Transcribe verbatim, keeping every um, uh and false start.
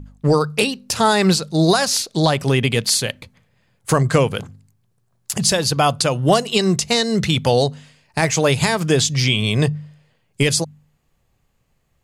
were eight times less likely to get sick from COVID. It says about uh, one in ten people actually have this gene. It's